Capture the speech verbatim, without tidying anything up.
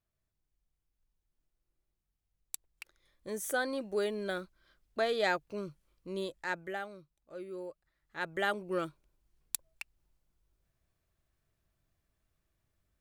Nsani buena kpeyakun ni ablan oyo ablan gwan.